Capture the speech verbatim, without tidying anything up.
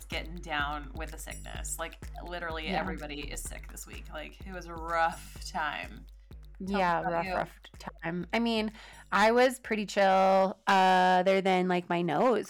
getting down with the sickness. Like, literally yeah. everybody is sick this week. Like, it was a rough time. Tell yeah, rough, you. rough time. I mean, I was pretty chill, uh, other than, like, my nose